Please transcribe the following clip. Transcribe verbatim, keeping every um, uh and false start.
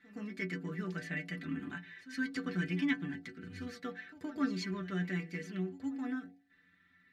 こう見ててこう評価されてたものがそういったことができなくなってくる。そうすると個々に仕事を与えてその個々の